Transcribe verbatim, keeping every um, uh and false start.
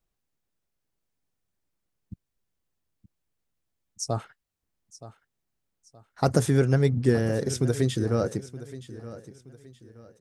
صح صح. حتى في برنامج آه، اسمه دافينشي دلوقتي.